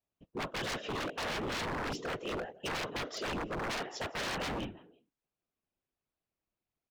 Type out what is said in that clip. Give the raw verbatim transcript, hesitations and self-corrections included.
No posa fi a la via administrativa i no pot ser informat separadament.